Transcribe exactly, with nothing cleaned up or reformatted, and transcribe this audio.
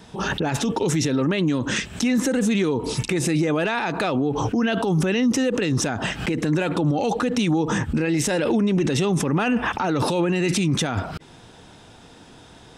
la suboficial Ormeño, quien se refirió que se llevará a cabo una conferencia de prensa que tendrá como objetivo realizar una invitación formal a los jóvenes de Chincha.